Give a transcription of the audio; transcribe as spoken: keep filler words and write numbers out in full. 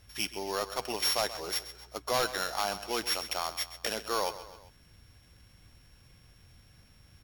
people were a couple of cyclists, a gardener I employed sometimes, and a girl.